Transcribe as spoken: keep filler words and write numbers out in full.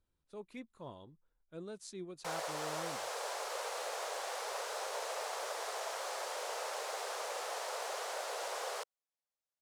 So keep calm and let's see what's happening around us.